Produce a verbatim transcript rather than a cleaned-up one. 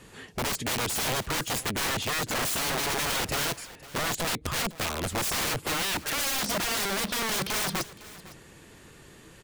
Investigators say they purchased the guns used in the San Diego attacks. Those to make pipe bombs with San Diego.